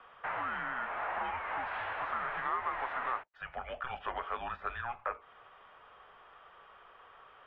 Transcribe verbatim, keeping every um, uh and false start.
Pues investigaron algo así. Se informó que los trabajadores salieron a